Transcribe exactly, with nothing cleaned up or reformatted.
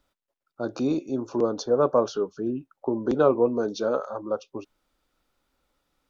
Aquí, influenciada pel seu fill, combina el bon menjar amb l'exposició.